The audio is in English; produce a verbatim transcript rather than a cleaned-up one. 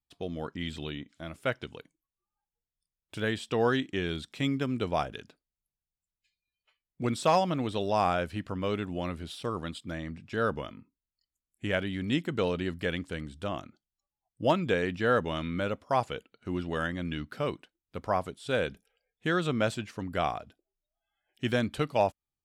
more easily and effectively. Today's story is Kingdom Divided. When Solomon was alive, he promoted one of his servants named Jeroboam. He had a unique ability of getting things done. One day, Jeroboam met a prophet who was wearing a new coat. The prophet said, "Here is a message from God." He then took off